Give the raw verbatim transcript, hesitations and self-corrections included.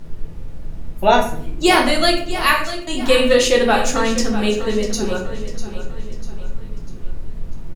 philosophy. Yeah, they like yeah, act like they gave a shit about trying to make them into a